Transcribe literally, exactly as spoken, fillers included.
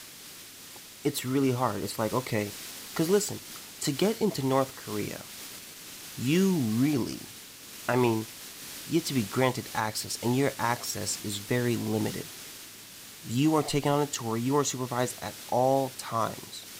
it's really hard. It's like, okay, because listen, to get into North Korea, you really, I mean, you have to be granted access, and your access is very limited. You are taken on a tour, you are supervised at all times.